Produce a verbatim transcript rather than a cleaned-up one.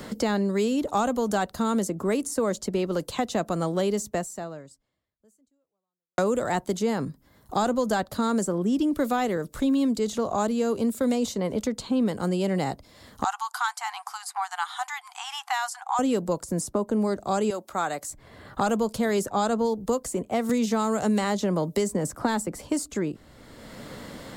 Sit down and read. Audible dot com is a great source to be able to catch up on the latest bestsellers. Listen to it while on the road or at the gym. Audible dot com is a leading provider of premium digital audio information and entertainment on the Internet. Audible content includes more than one hundred eighty thousand audiobooks and spoken word audio products. Audible carries Audible books in every genre imaginable: business, classics, history.